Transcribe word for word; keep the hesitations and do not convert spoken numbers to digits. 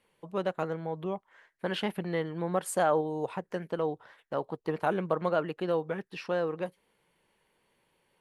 بعدك عن الموضوع. فانا شايف ان الممارسه، او حتى انت لو لو كنت متعلم برمجه قبل كده وبعدت شويه ورجعت